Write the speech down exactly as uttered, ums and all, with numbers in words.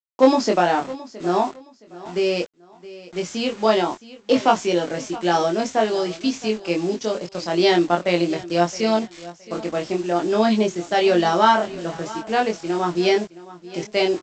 ¿cómo separar? ¿No? De decir, bueno, es fácil el reciclado, no es algo difícil, que mucho, esto salía en parte de la investigación, porque por ejemplo no es necesario lavar los reciclables, sino más bien que estén